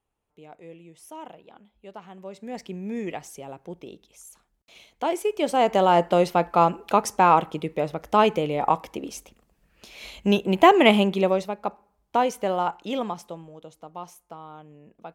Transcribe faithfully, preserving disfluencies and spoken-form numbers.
öljysarjan, jota hän voisi myöskin myydä siellä putiikissa. Tai sitten jos ajatellaan, että olisi vaikka kaksi pääarkkityyppiä, olisi vaikka taiteilija ja aktivisti, niin, niin tämmöinen henkilö voisi vaikka taistella ilmastonmuutosta vastaan vaikka